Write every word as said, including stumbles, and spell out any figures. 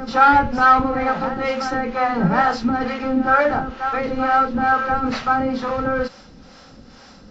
Shot now moving up to take second. Has Magic in third. Fading out now comes Spanish Owners.